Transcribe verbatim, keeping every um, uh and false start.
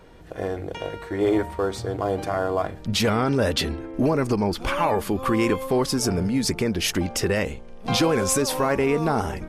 and a creative person my entire life. John Legend, one of the most powerful creative forces in the music industry today. Join us this Friday at nine